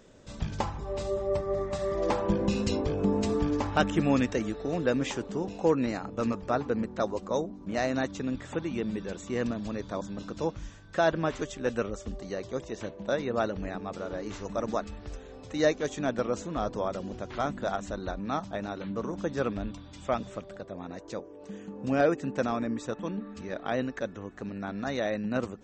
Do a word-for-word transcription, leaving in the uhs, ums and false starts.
ሐኪሙን ይጠይቁ ለምሽቱ ኮርኒያ በመባል በሚታወቀው የዓይናችንን ክፍል የሚደርስ የህመም ሁኔታ አስመልክቶ ከአድማጮች ለደረሱን ጥያቄዎች የሰጠ የባለሙያ ማብራሪያ ይዞ ቀርቧል። ጥያቄዎችን ያደረሱን አቶ አለሙ ተካ ከአሰላና አይናለም ብሩ ከጀርመን ፍራንክፈርት ከተማ ናቸው። ሙያዊ ትንተናውን የሚሰጡን የዓይን ቀዶ ሕክምናና የዓይን ነርቭ